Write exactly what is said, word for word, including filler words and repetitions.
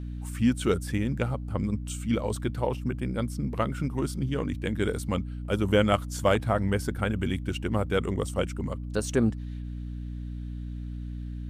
viel zu erzählen gehabt, haben uns viel ausgetauscht mit den ganzen Branchengrößen hier und ich denke, da ist man, also wer nach zwei Tagen Messe keine belegte Stimme hat, der hat irgendwas falsch gemacht. Das stimmt.